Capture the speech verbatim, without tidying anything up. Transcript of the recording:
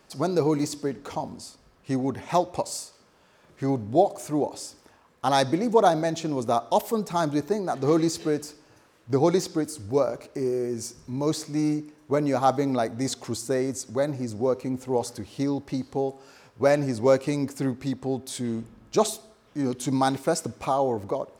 When the Holy Spirit comes, he would help us. He would walk through us. And I believe what I mentioned was that oftentimes we think that the Holy Spirit, the Holy Spirit's work is mostly when you're having like these crusades, when he's working through us to heal people, when he's working through people to just, you know, to manifest the power of God.